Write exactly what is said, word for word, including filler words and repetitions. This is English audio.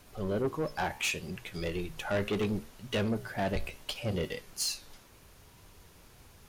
Political Action Committee targeting Democratic candidates.